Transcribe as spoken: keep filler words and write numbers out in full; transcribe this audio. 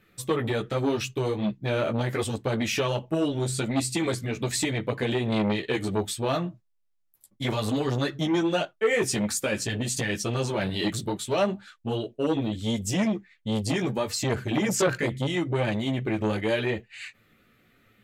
В восторге от того, что Microsoft пообещала полную совместимость между всеми поколениями Xbox One. И, возможно, именно этим, кстати, объясняется название Xbox One, мол, он един, един во всех лицах, какие бы они ни предлагали